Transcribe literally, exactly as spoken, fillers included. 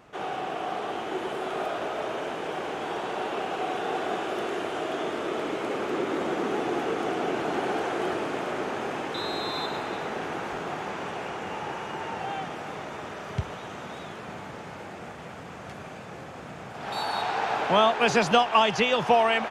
Well, this is not ideal for him.